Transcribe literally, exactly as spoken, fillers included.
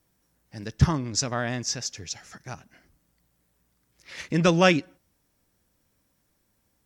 and the tongues of our ancestors are forgotten. In the light